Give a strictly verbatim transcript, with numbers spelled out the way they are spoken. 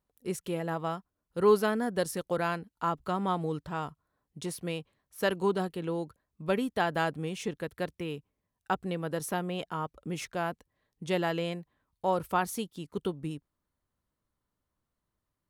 اس کے علاوہ روزانہ درس قرآن آپ کا معمول تھا جس میں سرگودھا کے لوگ بڑی تعداد میں شرکت کرتے اپنے مدرسہ میں آپ مشکوٰة، جلالین اور فارسی کی کتب بھی